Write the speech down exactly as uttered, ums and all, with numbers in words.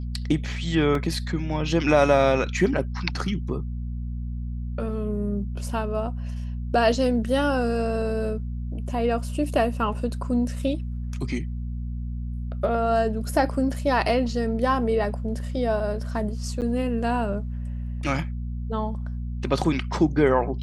Et puis, euh, qu'est-ce que moi j'aime la, la, la- Tu aimes la country ou pas? Euh, ça va. Bah, j'aime bien euh, Tyler Swift, elle fait un peu de country. Ok. Euh, donc sa country à elle, j'aime bien, mais la country euh, traditionnelle, là, euh, Ouais. non. T'es pas trop une cowgirl.